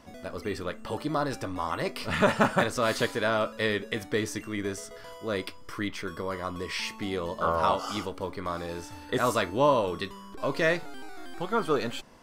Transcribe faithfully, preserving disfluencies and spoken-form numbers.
that was basically like, Pokemon is demonic? And so I checked it out, and it's basically this, like, preacher going on this spiel of oh. how evil Pokemon is. And I was like, whoa, did okay. Pokemon's really interesting.